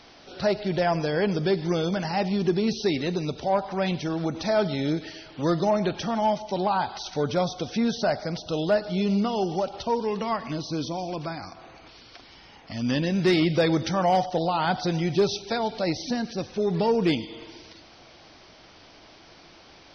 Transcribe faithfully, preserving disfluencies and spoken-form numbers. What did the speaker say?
take you down there in the big room and have you to be seated, and the park ranger would tell you, we're going to turn off the lights for just a few seconds to let you know what total darkness is all about. And then indeed they would turn off the lights, and you just felt a sense of foreboding.